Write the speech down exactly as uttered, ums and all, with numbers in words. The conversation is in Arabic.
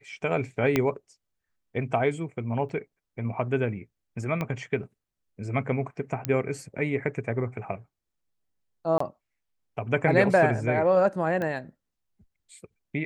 تشتغل في اي وقت انت عايزه في المناطق المحدده ليه. زمان ما كانش كده. زمان كان ممكن تفتح دي ار اس في اي حته تعجبك في الحلبه. اه. طب ده كان حاليا بيأثر بقى بقى ازاي؟ اوقات معينه يعني. في